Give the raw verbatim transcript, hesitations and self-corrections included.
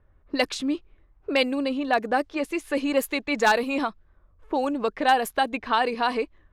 ਲਕਸ਼ਮੀ, ਮੈਨੂੰ ਨਹੀਂ ਲੱਗਦਾ ਕੀ ਅਸੀਂ ਸਹੀ ਰਸਤੇ 'ਤੇ ਜਾ ਰਹੇ ਹਾਂ। ਫੋਨ ਵੱਖਰਾ ਰਸਤਾ ਦਿਖਾ ਰਿਹਾ ਹੈ।